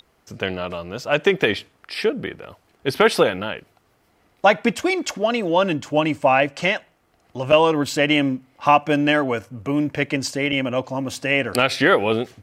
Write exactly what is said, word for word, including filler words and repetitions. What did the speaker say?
that they're not on this. I think they sh- should be, though, especially at night. Like, between twenty-one and twenty-five, can't LaVell Edwards Stadium hop in there with Boone Pickens Stadium at Oklahoma State? Or last year it wasn't.